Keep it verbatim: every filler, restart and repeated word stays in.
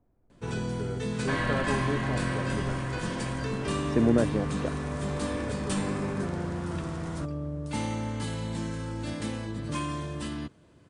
C'est mon avis en tout cas.